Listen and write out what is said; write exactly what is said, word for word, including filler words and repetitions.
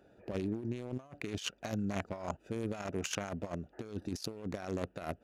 Uniónak, és ennek a fővárosában tölti szolgálatát.